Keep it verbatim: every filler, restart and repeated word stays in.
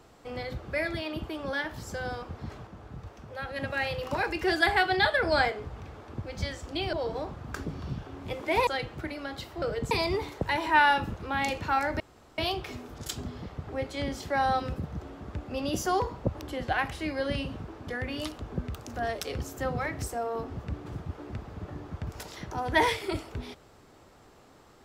And there's barely anything left, so I'm not gonna buy any more because I have another one, which is new. And then it's like pretty much full. Then I have my power bank, which is from Miniso, which is actually really dirty, but it still works, so all that.